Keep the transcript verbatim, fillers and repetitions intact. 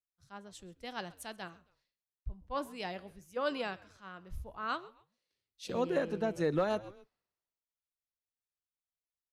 חזה שהוא יותר על הצד הפומפוזי, האירוויזיוני, ככה מפואר. שעוד, אתה יודעת, זה לא היה...